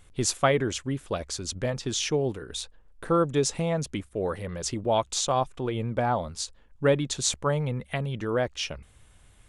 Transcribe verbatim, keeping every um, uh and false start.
His fighter's reflexes bent his shoulders, curved his hands before him as he walked softly in balance, ready to spring in any direction.